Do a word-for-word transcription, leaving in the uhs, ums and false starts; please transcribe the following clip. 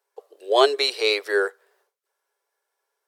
one behavior